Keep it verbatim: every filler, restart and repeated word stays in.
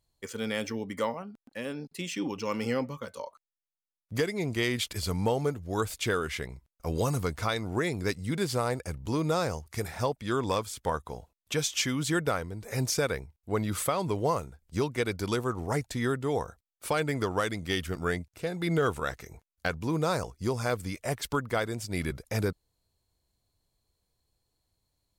Ethan and Andrew will be gone, and T-Shu will join me here on Buckeye Talk. Getting engaged is a moment worth cherishing. A one-of-a-kind ring that you design at Blue Nile can help your love sparkle. Just choose your diamond and setting. When you've found the one, you'll get it delivered right to your door. Finding the right engagement ring can be nerve-wracking. At Blue Nile, you'll have the expert guidance needed and a